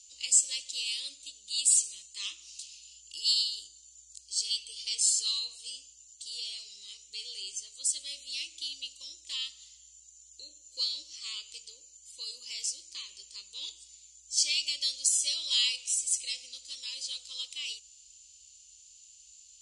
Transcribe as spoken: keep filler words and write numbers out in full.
Essa daqui é antiguíssima, tá? E, gente, resolve que é uma beleza. Você vai vir aqui me contar o quão rápido foi o resultado, tá bom? Chega dando seu like, se inscreve no canal e já coloca aí.